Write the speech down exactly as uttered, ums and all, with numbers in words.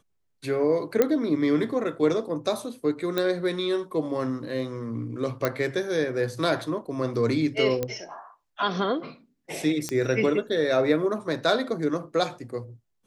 Yo creo que mi, mi único recuerdo con tazos fue que una vez venían como en, en los paquetes de, de snacks, ¿no? Como en Doritos. Eso. Ajá. Sí, sí, Sí, recuerdo sí. que habían unos metálicos y unos plásticos.